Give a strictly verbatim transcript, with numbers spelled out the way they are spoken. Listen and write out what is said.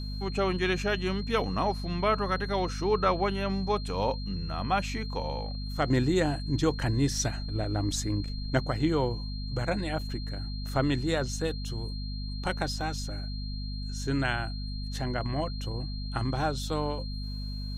cha uinjilishaji mpya unaofumbatwa katika ushuhuda wenye mvuto na mashiko. Familia ndio kanisa la, la msingi, na kwa hiyo barani Afrika familia zetu mpaka sasa zina changamoto ambazo